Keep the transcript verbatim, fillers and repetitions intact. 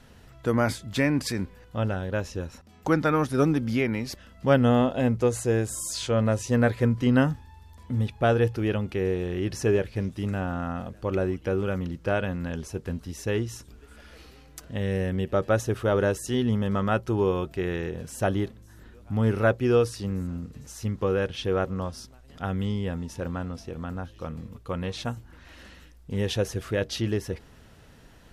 Thomas Jensen. Hola, gracias. Cuéntanos de dónde vienes. Bueno, entonces yo nací en Argentina. Mis padres tuvieron que irse de Argentina por la dictadura militar en el setenta y seis. Eh, mi papá se fue a Brasil y mi mamá tuvo que salir muy rápido sin, sin poder llevarnos a mí y a mis hermanos y hermanas con, con ella. Y ella se fue a Chile. Se...